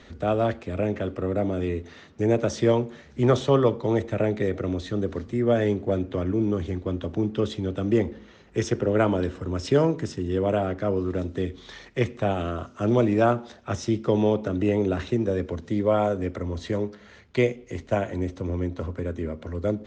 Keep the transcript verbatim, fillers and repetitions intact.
que arranca el programa de, de natación, y no solo con este arranque de promoción deportiva en cuanto a alumnos y en cuanto a puntos, sino también ese programa de formación que se llevará a cabo durante esta anualidad, así como también la agenda deportiva de promoción que está en estos momentos operativa. Por lo tanto,